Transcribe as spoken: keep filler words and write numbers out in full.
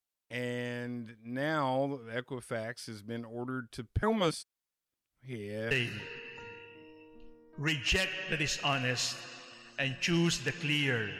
And now Equifax has been ordered to Pumas. Yeah. They reject the dishonest and choose the clear.